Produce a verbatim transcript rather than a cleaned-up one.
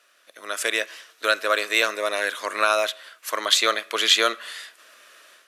Es una feria durante varios días donde van a haber jornadas, formación, exposición,